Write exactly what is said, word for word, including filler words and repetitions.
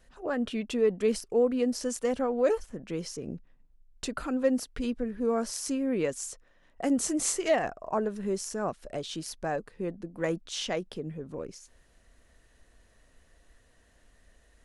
I want you to address audiences that are worth addressing, to convince people who are serious and sincere. Olive herself, as she spoke, heard the great shake in her voice.